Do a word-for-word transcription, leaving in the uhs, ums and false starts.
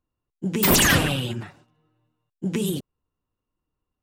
The game. The